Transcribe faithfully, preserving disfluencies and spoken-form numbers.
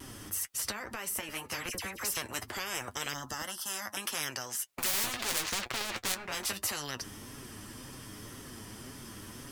Start by saving thirty-three percent with Prime on all body care and candles. Then get a fifteen bunch of tulips.